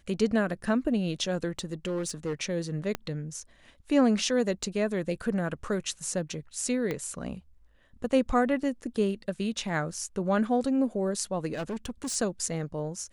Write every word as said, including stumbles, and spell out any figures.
They did not accompany each other to the doors of their chosen victims, feeling sure that together they could not approach the subject seriously. But they parted at the gate of each house, the one holding the horse while the other took the soap samples,